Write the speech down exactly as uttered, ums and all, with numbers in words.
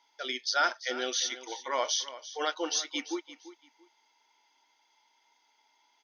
especialitzar en el ciclocròs, on aconseguí vuit